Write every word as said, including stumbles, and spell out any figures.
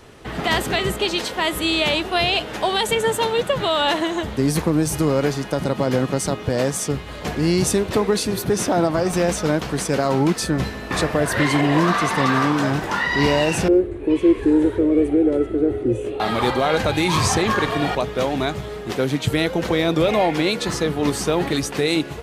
Das coisas que a gente fazia e foi uma sensação muito boa. Desde o começo do ano a gente tá trabalhando com essa peça e sempre tem um gostinho especial, ainda mais essa, né? Por ser a última. A gente já participou de muitas também, né? E essa, com certeza, foi uma das melhores que eu já fiz. A Maria Eduarda tá desde sempre aqui no Platão, né? Então a gente vem acompanhando anualmente essa evolução que eles têm.